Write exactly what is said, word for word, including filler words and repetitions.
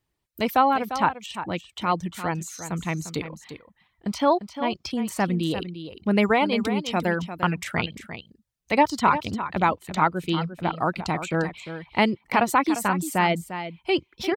They fell out, they of, fell touch, out of touch, like childhood, childhood friends, friends sometimes, sometimes do, do. Until, Until nineteen seventy-eight, nineteen seventy-eight, when they ran, when they into, ran each into each other on a train. On a train. They got to talking, got to talking about photography, about, photography, about, architecture, about architecture, and Karasaki-san said, said, hey, here's,